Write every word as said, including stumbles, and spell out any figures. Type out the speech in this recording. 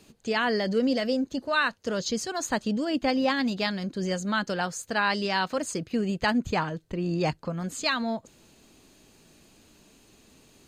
Al duemilaventiquattro ci sono stati due italiani che hanno entusiasmato l'Australia forse più di tanti altri. Ecco, non siamo